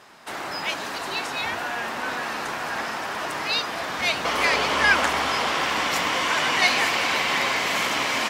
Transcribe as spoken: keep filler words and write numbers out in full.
Hey, does Matthias here? Me? Hey, yeah, you go. Oh, there you are.